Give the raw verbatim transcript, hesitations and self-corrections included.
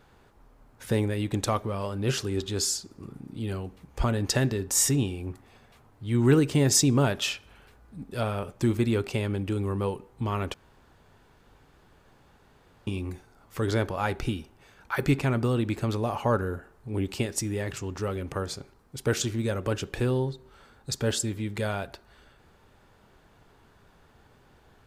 thing that you can talk about initially is just, you know, pun intended, seeing. You really can't see much uh, through video cam and doing remote monitoring. For example, I P. I P accountability becomes a lot harder when you can't see the actual drug in person, especially if you got a bunch of pills, especially if you've got